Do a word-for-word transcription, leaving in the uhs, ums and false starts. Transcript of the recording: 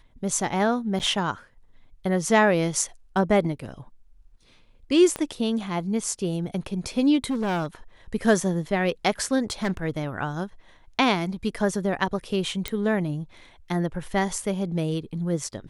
Mishael, Meshach, and Azarias, Abednego. These the king had in esteem and continued to love, because of the very excellent temper they were of, and because of their application to learning, and the profess they had made in wisdom.